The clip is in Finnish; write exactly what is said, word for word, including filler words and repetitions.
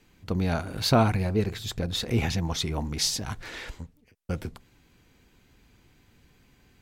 saaria virkistyskäytössä, eihän semmoisia ole missään.